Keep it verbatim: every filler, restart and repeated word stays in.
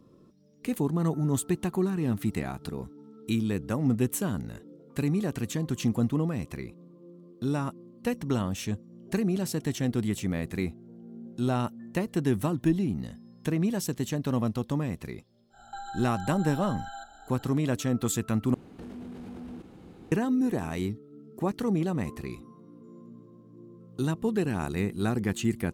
che formano uno spettacolare anfiteatro, il Dôme des Zan, tremilatrecentocinquantuno metri, la Tête Blanche, tremilasettecentodieci metri, la Tête de Valpelline, tremilasettecentonovantotto metri, la Dent de Reims, quattromilacentosettantuno metri, Grand Muraille, quattromila metri. La Poderale, larga circa